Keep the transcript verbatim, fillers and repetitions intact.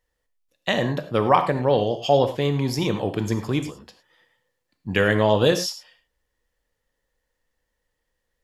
And the Rock and Roll Hall of Fame Museum opens in Cleveland. During all this,